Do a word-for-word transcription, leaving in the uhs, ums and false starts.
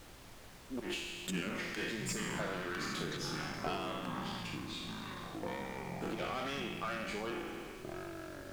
which, you know, they didn't seem highly reason to. Um, you know, I mean, I enjoyed it.